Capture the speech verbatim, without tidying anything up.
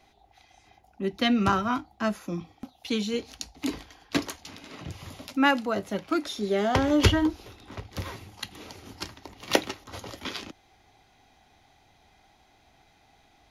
le thème marin à fond. Piéger ma boîte à coquillages.